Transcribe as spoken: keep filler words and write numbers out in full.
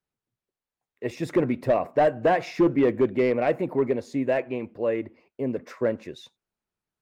it's just going to be tough. That that should be a good game, and I think we're going to see that game played in the trenches.